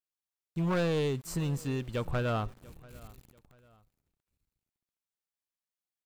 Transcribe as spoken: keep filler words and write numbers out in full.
因为吃零食比较快乐啊。